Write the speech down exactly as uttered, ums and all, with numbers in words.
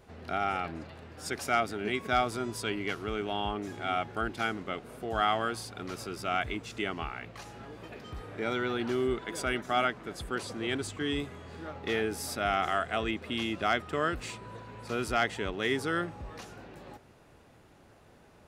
um, six thousand and eight thousand, so you get really long uh, burn time, about four hours, and this is uh, H D M I. The other really new exciting product that's first in the industry is uh, our L E P dive torch. So this is actually a laser.